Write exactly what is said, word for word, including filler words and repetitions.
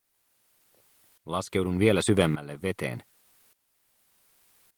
Laskeudun vielä syvemmälle veteen.